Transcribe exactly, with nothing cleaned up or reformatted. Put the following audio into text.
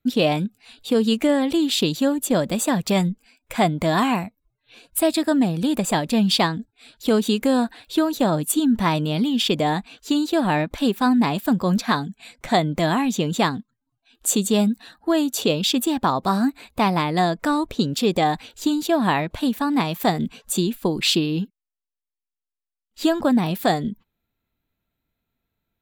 原有一个历史悠久的小镇肯德尔，在这个美丽的小镇上，有一个拥有近百年历史的婴幼儿配方奶粉工厂肯德尔营养，期间为全世界宝宝带来了高品质的婴幼儿配方奶粉及辅食。英国奶粉